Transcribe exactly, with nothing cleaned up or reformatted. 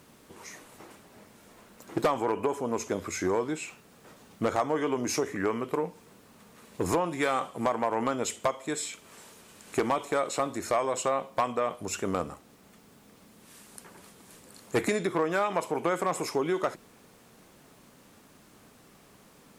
Ήταν βροντόφωνος και ενθουσιώδης, με χαμόγελο μισό χιλιόμετρο, δόντια μαρμαρωμένες πάπιες και μάτια σαν τη θάλασσα πάντα μουσκεμένα. Εκείνη τη χρονιά μας πρωτοέφεραν στο σχολείο καθ...